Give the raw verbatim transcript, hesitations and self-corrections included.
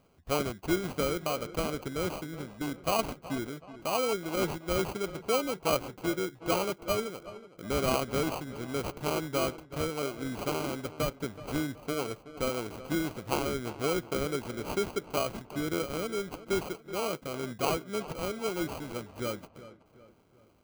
Appointed Tuesday by the County Commission as the prosecutor, following the resignation of the former prosecutor, Donna Taylor. Amid allegations of misconduct, Taylor resigned effective June fourth. Taylor is accused of hiring a boyfriend as an assistant prosecutor and insufficient work on indictments and releases of judgment.